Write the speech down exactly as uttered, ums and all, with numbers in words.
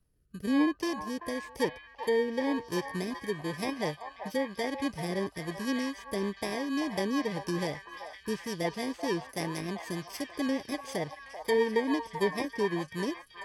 भ्रूण के भीतर स्थित कोइलन एकमात्र गुहा है जो गर्भधारण अवधि में स्तनपायी में बनी रहती है। इसी वजह से इसका नाम संक्षिप्त में अक्सर कोइलोनिक गुहा के रूप में